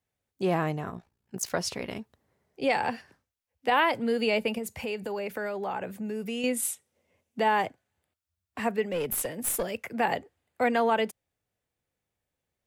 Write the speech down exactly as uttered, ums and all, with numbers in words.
Yeah, I know. It's frustrating. Yeah. That movie, I think, has paved the way for a lot of movies that have been made since, like that, or in a lot of